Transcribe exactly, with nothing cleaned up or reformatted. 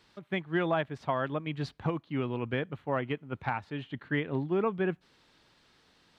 don't think real life is hard, let me just poke you a little bit before I get to the passage to create a little bit of